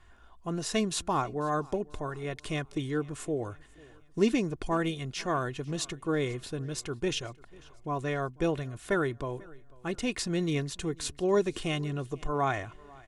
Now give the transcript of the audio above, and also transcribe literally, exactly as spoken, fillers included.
on the same spot where our boat party had camped the year before, leaving the party in charge of Mister Graves and Mister Bishop while they are building a ferry boat. I take some Indians to explore the canyon of the Paria